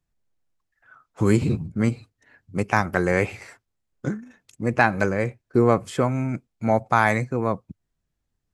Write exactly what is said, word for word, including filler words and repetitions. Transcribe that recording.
หุยไม่ไม่ต่างกันเลยไม่ต่างกันเลยคือแบบช่วงมปลายนี่คือแบบ